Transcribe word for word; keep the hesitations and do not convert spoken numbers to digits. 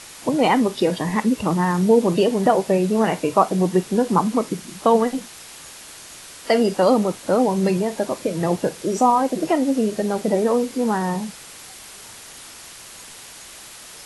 Mỗi người ăn một kiểu, chẳng hạn như kiểu là mua một đĩa bún đậu về nhưng mà lại phải gọi một bịch nước mắm, một bịch tôm ấy. Tại vì tớ ở một tớ ở một mình ấy, tớ có thể nấu kiểu tự do ấy, tớ thích ăn cái gì tớ nấu cái đấy thôi. Nhưng mà